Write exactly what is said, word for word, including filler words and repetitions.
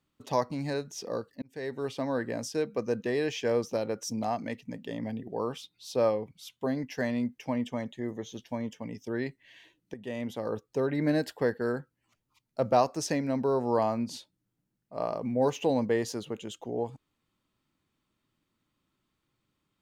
talking heads are in favor, some are against it, but the data shows that it's not making the game any worse. So spring training twenty twenty-two versus twenty twenty-three, the games are thirty minutes quicker, about the same number of runs, uh, more stolen bases, which is cool.